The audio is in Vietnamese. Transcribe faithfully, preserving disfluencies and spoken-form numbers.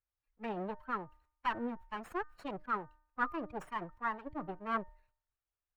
để nhập khẩu, tạm nhập tái xuất, chuyển khẩu quá cảnh thủy sản qua lãnh thổ Việt Nam.